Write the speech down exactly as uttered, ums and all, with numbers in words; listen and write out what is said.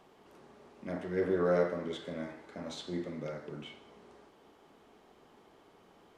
And after every wrap, I'm just going to kind of sweep them backwards.